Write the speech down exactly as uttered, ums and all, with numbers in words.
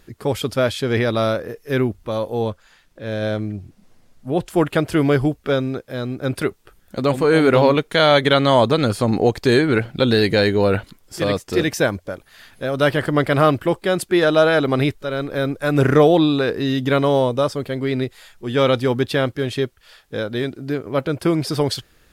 kors och tvärs över hela Europa och eh, Watford kan trumma ihop en, en, en trupp. Ja, de får om, urholka de... Granada nu som åkte ur La Liga igår. Så till, att... till exempel. Och där kanske man kan handplocka en spelare eller man hittar en, en, en roll i Granada som kan gå in i och göra ett jobb i Championship. Det har varit en tung säsong